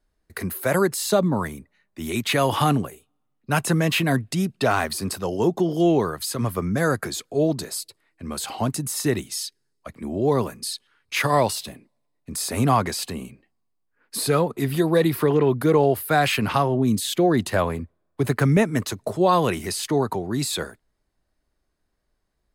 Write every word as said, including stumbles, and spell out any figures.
the Confederate submarine, the H L Hunley, not to mention our deep dives into the local lore of some of America's oldest and most haunted cities, like New Orleans, Charleston, and Saint Augustine. So, if you're ready for a little good old-fashioned Halloween storytelling with a commitment to quality historical research,